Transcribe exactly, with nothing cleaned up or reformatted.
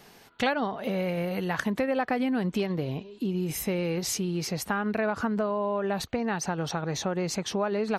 Claro, eh, la gente de la calle no entiende y dice, si se están rebajando las penas a los agresores sexuales, la